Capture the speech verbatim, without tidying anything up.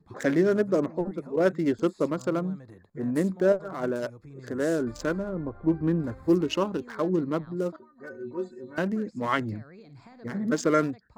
خلّينا نبدأ نحُط دلوقتي خطة مثلًا إن أنت على خلال سَنة مطلوب منّك كل شهر تحوّل مبلغ ج جزء مالي معيّن، يعني مثلًا